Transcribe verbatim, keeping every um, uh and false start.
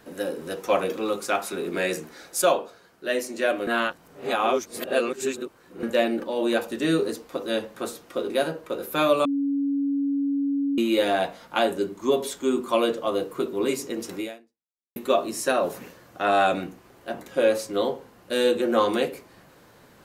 the, the product looks absolutely amazing. So, ladies and gentlemen, uh, yeah, and then all we have to do is put the put, put it together, put the ferrule on, the, uh, either the grub screw collet or the quick release into the end. You've got yourself um, a personal, ergonomic,